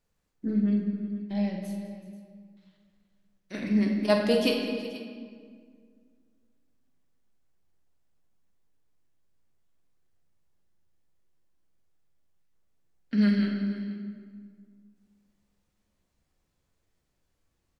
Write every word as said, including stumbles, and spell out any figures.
Hı hı. Evet. Ya peki, hı hı.